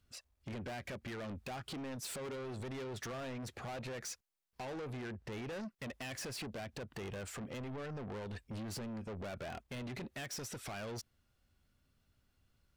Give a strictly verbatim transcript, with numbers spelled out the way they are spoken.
You can back up your own documents, photos, videos, drawings, projects, all of your data, and access your backed up data from anywhere in the world using the web app. And you can access the files